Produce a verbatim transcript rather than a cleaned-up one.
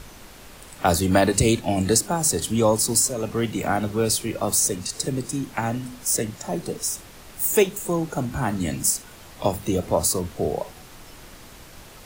As we meditate on this passage, we also celebrate the anniversary of Saint Timothy and Saint Titus, faithful companions of the Apostle Paul.